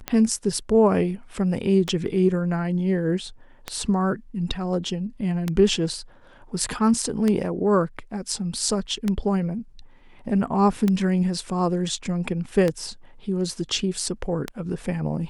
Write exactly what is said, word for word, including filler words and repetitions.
Hence this boy, from the age of eight or nine years, smart, intelligent, and ambitious, was constantly at work at some such employment, and often during his father's drunken fits he was the chief support of the family.